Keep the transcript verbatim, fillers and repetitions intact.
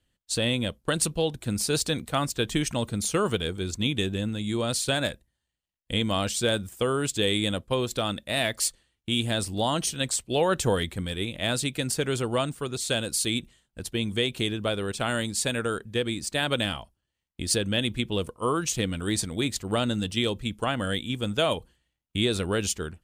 saying a principled, consistent constitutional conservative is needed in the U S Senate. Amash said Thursday in a post on X he has launched an exploratory committee as he considers a run for the Senate seat that's being vacated by the retiring Senator Debbie Stabenow. He said many people have urged him in recent weeks to run in the G O P primary, even though he is a registered